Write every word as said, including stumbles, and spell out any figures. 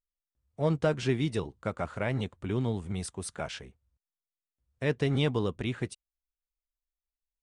Он также видел, как охранник плюнул в миску с кашей. Это не было прихотью.